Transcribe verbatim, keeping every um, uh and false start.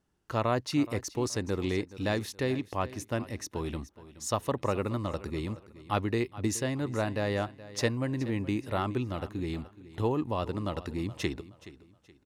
Karachi expo സെന്ററിലെ lifestyle Pakistan എക്സ്പോയിലും Zafar പ്രകടനം നടത്തുകയും അവിടെ ഡിസൈനർ ബ്രാൻഡായ ചെൻ വണ്ണിന് വേണ്ടി റാമ്പിൽ നടക്കുകയും ഢോൽ വാദനം നടത്തുകയും ചെയ്തു.